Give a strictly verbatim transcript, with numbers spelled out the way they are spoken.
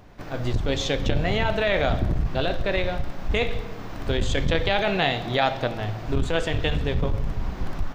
अब जिसको स्ट्रक्चर नहीं याद रहेगा गलत करेगा, ठीक। तो स्ट्रक्चर क्या करना है, याद करना है। दूसरा सेंटेंस देखो,